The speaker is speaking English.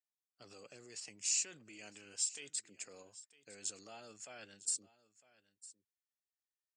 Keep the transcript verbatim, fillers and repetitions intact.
Although everything should be under the state's control, there is a lot of violence and